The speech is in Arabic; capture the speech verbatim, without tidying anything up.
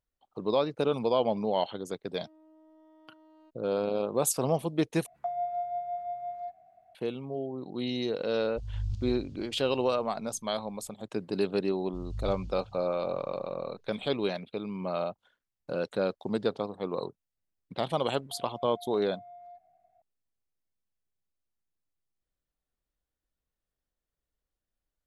البضاعه دي تقريبا بضاعه ممنوعه او حاجه زي كده يعني. آه بس فهم المفروض بيتفقوا فيلم وبيشغلوا بقى مع ناس معاهم مثلا حته دليفري والكلام ده، فكان حلو يعني فيلم. آه ككوميديا بتاعته حلوه قوي. انت عارف انا بحب بصراحه طه دسوقي يعني.